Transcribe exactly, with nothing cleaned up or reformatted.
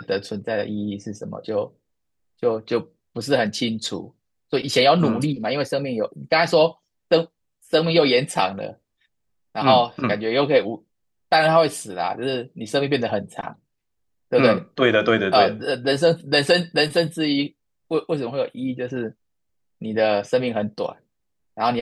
的存在的意义是什么，就就就不是很清楚。所以以前要努力嘛，嗯、因为生命有，你刚才说生生命又延长了，然后感觉又可以无，嗯嗯、当然他会死啦，就是你生命变得很长，对不对？嗯、对的，对的，对的。呃，人生人生人生之一，为为什么会有意义？就是你的生命很短，然后你